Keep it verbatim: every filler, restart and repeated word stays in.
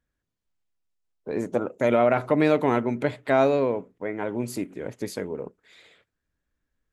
Te te lo, te lo habrás comido con algún pescado o en algún sitio, estoy seguro.